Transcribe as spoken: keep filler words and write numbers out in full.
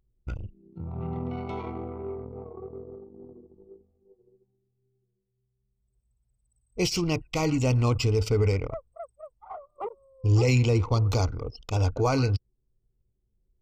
Es una cálida noche de febrero. Leila y Juan Carlos, cada cual en